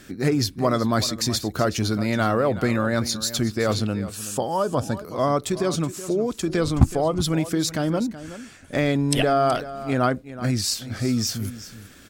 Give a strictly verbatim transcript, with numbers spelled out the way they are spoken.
He's one of the most successful coaches in the N R L, been around since two thousand five, I think. Uh, two thousand four, two thousand five is when he first came in. And, uh, you know, he's he's